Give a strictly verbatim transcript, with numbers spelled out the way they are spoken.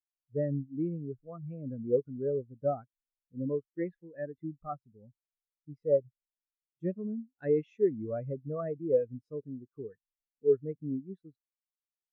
Then, leaning with one hand on the open rail of the dock, in the most graceful attitude possible, he said, "Gentlemen, I assure you I had no idea of insulting the court, or of making a useless